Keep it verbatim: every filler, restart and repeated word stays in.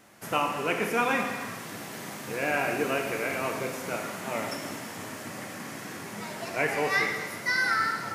Stop. You like it, Sally? Yeah, you like it, eh? Oh, good stuff. All right. Nice holster.